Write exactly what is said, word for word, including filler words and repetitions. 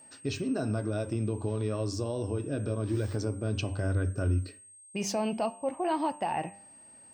És mindent meg lehet indokolni azzal, hogy ebben a gyülekezetben csak erre telik. Viszont akkor hol a határ?